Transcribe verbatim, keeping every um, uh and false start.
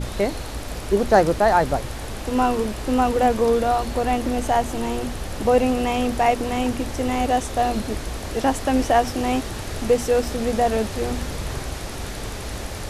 गोटाए गोटाए आइबा तुमागुड़ा गौड़ करेन्ट में आसु ना बोरिंग नहीं पाइप नहीं किसी नहीं रास्ता रास्ता में आसु ना बेसी असुविधा रोचु।